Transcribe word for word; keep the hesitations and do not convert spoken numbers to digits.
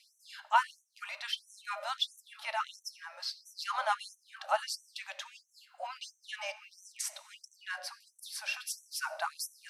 Alle politischen ja, Wirtschaft und jeder Einzelne müssen zusammenarbeiten und alles Nötige tun, um den Planeten jetzt und in der Zukunft zu schützen, sagt Austen.